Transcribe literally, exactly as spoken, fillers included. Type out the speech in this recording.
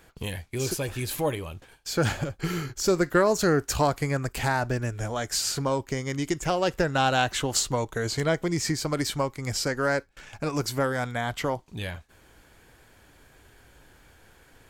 Yeah, he looks so, like he's forty-one. So, so the girls are talking in the cabin and they're like smoking, and you can tell like they're not actual smokers. You know, like when you see somebody smoking a cigarette and it looks very unnatural. Yeah.